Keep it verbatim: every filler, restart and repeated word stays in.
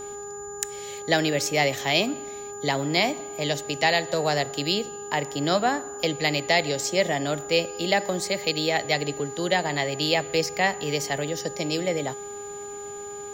La Universidad de Jaén, la UNED, el Hospital Alto Guadalquivir, Arquinova, el Planetario Sierra Norte y la Consejería de Agricultura, Ganadería, Pesca y Desarrollo Sostenible de la